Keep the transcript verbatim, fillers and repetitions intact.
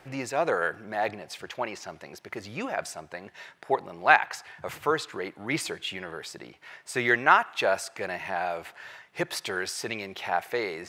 these other magnets for twenty-somethings because you have something Portland lacks, a first-rate research university. So you're not just going to have hipsters sitting in cafes